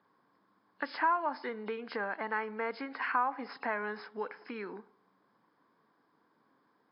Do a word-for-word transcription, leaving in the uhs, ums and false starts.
A child was in danger, and I imagined how his parents would feel.